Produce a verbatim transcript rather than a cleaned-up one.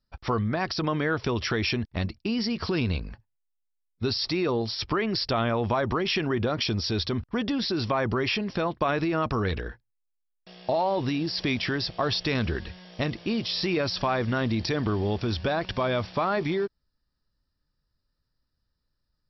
for maximum air filtration and easy cleaning. The Stihl spring-style vibration reduction system reduces vibration felt by the operator. All these features are standard, and each C S five ninety Timberwolf is backed by a five-year